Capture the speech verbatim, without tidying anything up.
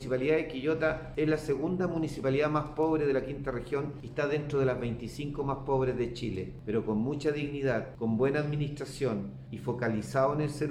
La municipalidad de Quillota es la segunda municipalidad más pobre de la quinta región y está dentro de las veinticinco más pobres de Chile, pero con mucha dignidad, con buena administración y focalizado en el ser